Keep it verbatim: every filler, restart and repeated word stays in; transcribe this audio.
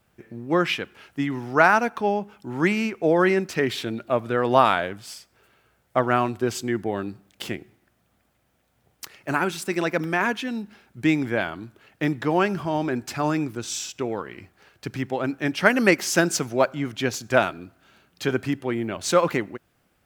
worship, the radical reorientation of their lives around this newborn king. And I was just thinking, like, imagine being them and going home and telling the story to people and, and trying to make sense of what you've just done to the people you know. So, okay,